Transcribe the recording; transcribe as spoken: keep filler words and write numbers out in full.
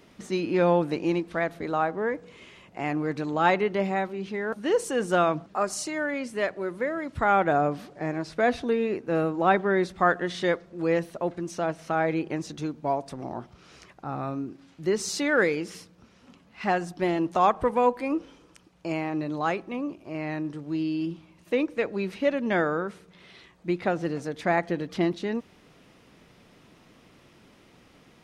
C E O of the Enoch Pratt Free Library, and we're delighted to have you here. This is a, a series that we're very proud of, and especially the library's partnership with Open Society Institute Baltimore. Um, this series has been thought-provoking and enlightening, and we think that we've hit a nerve because it has attracted attention.